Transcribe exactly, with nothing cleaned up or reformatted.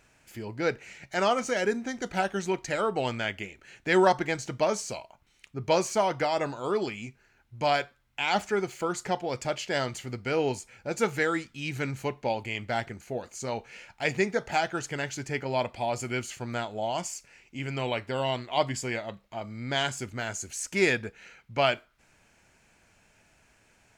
feel good. And honestly, I didn't think the Packers looked terrible in that game. They were up against a buzzsaw. The buzzsaw got them early, but after the first couple of touchdowns for the Bills, that's a very even football game back and forth. So I think the Packers can actually take a lot of positives from that loss, even though like they're on obviously a, a massive, massive skid, but